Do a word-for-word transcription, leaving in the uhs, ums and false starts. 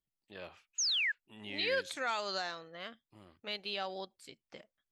Yeah. News. ニュートラルだよね。うん、メディアウォッチって。